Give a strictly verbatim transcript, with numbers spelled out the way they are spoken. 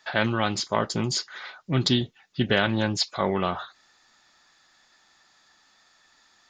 Home Run Spartans und die Hibernians Paola.